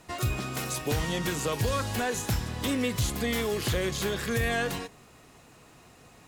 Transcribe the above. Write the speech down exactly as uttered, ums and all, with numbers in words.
Вспомни беззаботность и мечты ушедших лет.